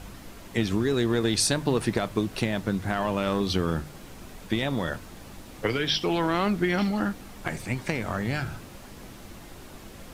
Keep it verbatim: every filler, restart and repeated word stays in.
is really, really simple if you got Boot Camp and Parallels or VMware. Are they still around, VMware? I think they are, yeah.